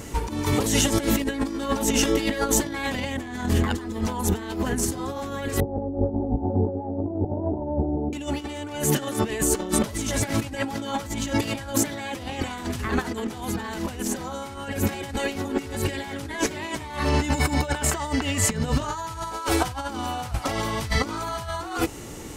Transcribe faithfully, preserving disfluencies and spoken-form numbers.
Por si yo hasta el fin del mundo, por si yo tirados en la arena, amándonos bajo el sol. Ilumine nuestros besos. Por si yo hasta el fin del mundo, por si yo tirados en la arena, amándonos bajo el sol. Esperando y hundidos que la luna llena dibuja un corazón diciendo voy.